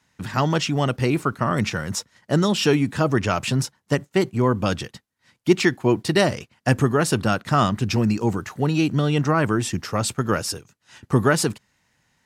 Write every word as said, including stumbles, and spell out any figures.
how much you want to pay for car insurance, and they'll show you coverage options that fit your budget. Get your quote today at Progressive dot com to join the over twenty-eight million drivers who trust Progressive. Progressive.